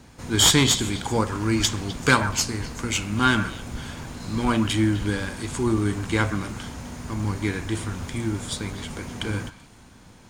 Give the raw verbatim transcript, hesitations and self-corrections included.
There seems to be quite a reasonable balance there at the present moment. Mind you, uh, if we were in government, I might get a different view of things, but uh,